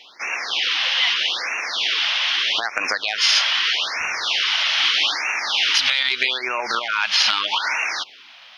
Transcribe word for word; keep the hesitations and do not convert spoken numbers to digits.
Happens, I guess. It's very, very old rod, so